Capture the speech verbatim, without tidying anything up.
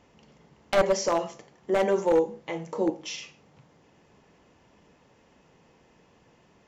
Eversoft, Lenovo and Coach.